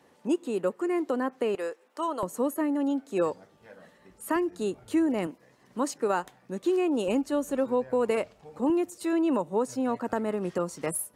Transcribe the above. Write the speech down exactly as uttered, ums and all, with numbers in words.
にきろくねんとなっている党の総裁の任期をさんききゅうねんもしくは無期限に延長する方向で今月中にも方針を固める見通しです。